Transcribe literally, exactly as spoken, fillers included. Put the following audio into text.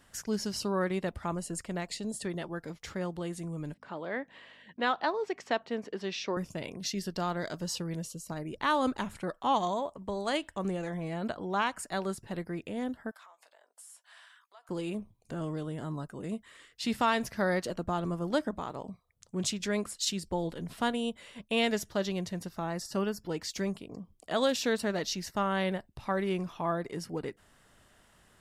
exclusive sorority that promises connections to a network of trailblazing women of color. Now, Ella's acceptance is a sure thing. She's a daughter of a Serena Society alum after all. Blake, on the other hand, lacks Ella's pedigree and her confidence. Luckily, though really unluckily, she finds courage at the bottom of a liquor bottle. When she drinks, she's bold and funny, and as pledging intensifies, so does Blake's drinking. Ella assures her that she's fine. Partying hard is what it